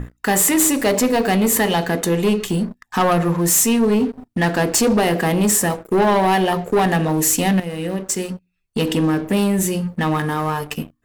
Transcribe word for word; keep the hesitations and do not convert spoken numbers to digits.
Kasisi katika kanisa la Katoliki hawaruhusiwi na katiba ya kanisa kuoa wala kuwa na mahusiano yoyote ya kimapenzi na wanawake.